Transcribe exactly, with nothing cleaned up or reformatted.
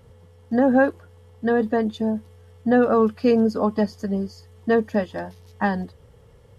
No hope, no adventure, no old kings or destinies, no treasure, and